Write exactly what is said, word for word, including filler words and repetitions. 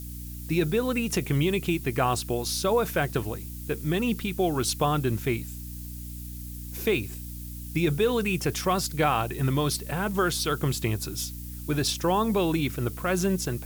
The ability to communicate the gospel so effectively that many people respond in faith. Faith, the ability to trust God in the most adverse circumstances, with a strong belief in the presence and